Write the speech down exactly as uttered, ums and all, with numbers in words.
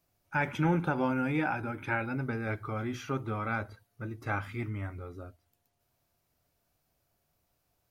اکنون توانایی ادا کردن بدهکاریش را دارد ولی تاخیر میاندازد.